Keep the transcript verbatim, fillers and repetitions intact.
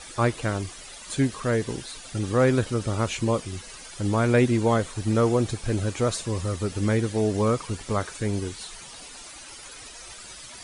I can, two cradles, and very little of the hashed mutton, and my lady wife with no one to pin her dress for her but the maid-of-all-work with black fingers.